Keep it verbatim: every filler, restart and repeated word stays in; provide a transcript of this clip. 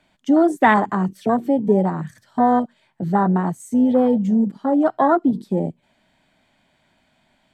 جز در اطراف درخت‌ها و مسیر جوب‌های آبی که